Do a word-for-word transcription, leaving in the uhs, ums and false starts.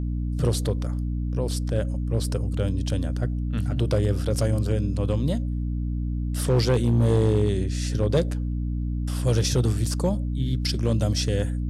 prostota, proste, proste ograniczenia, tak? Mhm. A tutaj wracając no do mnie, tworzę im środek, tworzę środowisko i przyglądam się